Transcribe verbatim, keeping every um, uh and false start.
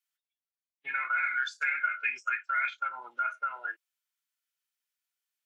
you know, that understand that things like thrash metal and death metal and